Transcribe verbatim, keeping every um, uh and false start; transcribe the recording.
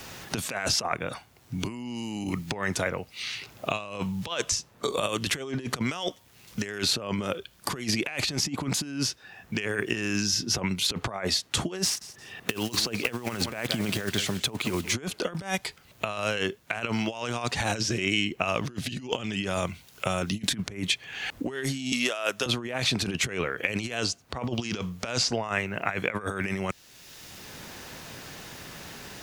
The Fast Saga. Boo, boring title. Uh, but uh, the trailer did come out. There's some uh, crazy action sequences. There is some surprise twist. It looks like everyone is back. Even characters from Tokyo Drift are back. Uh, Adam Wallyhawk has a uh, review on the um, uh, the YouTube page where he uh, does a reaction to the trailer, and he has probably the best line I've ever heard anyone.